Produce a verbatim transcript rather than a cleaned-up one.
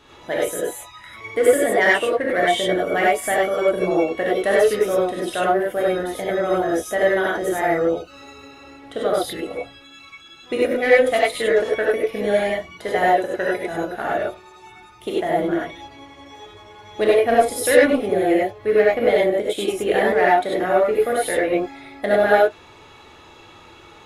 places. This is a natural progression of the life cycle of the mold, but it does result in stronger flavors and aromas that are not desirable to most people. We compare the texture of the perfect camellia to that of the perfect avocado. Keep that in mind. When it comes to serving camellia, we recommend that the cheese be unwrapped an hour before serving and allowed